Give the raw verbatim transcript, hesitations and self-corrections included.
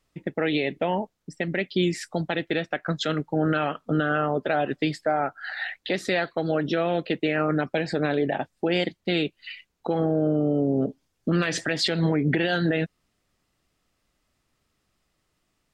este proyecto. Siempre quise compartir esta canción con una, una otra artista que sea como yo, que tenga una personalidad fuerte, con una expresión muy grande.